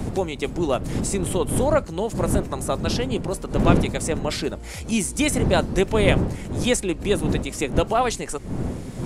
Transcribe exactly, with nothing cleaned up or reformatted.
помните, было семьсот сорок, но в процентном соотношении просто добавьте ко всем машинам. И здесь, ребят, ДПМ, если без вот этих всех добавочных...